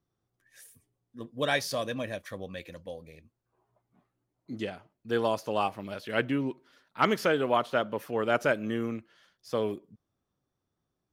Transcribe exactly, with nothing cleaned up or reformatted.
what I saw, they might have trouble making a bowl game. Yeah, they lost a lot from last year. I do. I'm excited to watch that before. That's at noon. So